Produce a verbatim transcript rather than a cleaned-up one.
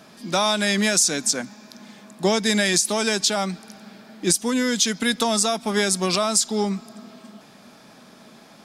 dane i mjesece, godine i stoljeća, ispunjujući pritom zapovijest božansku